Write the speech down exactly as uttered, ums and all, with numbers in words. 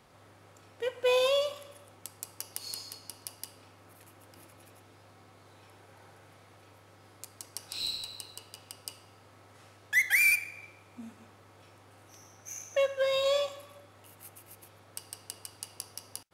Pepe.